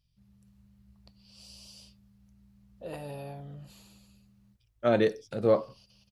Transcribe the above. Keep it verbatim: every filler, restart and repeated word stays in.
Euh, Allez, à toi.